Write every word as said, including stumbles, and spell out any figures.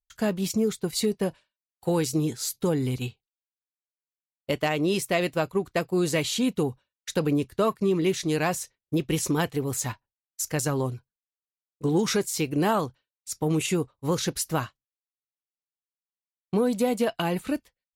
Шка объяснил, что все это козни Столлери. Это они ставят вокруг такую защиту, чтобы никто к ним лишний раз не присматривался, сказал он. Глушат сигнал с помощью волшебства. Мой дядя Альфред